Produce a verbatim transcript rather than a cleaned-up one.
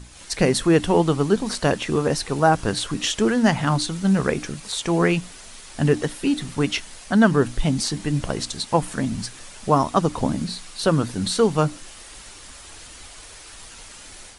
In this case, we are told of a little statue of Aesculapius which stood in the house of the narrator of the story, and at the feet of which a number of pence had been placed as offerings, while other coins, some of them silver,